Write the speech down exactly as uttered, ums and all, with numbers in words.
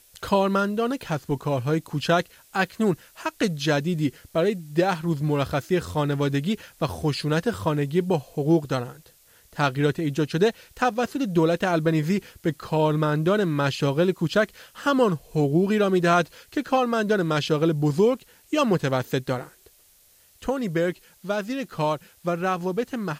کارمندان کسب و کارهای کوچک اکنون حق جدیدی برای ده روز مرخصی خانوادگی و خشونت خانگی با حقوق دارند. تغییرات ایجاد شده توسط دولت البنیزی به کارمندان مشاغل کوچک همان حقوقی را می‌دهد که کارمندان مشاغل بزرگ یا متوسط دارند. تونی برگ وزیر کار و روابط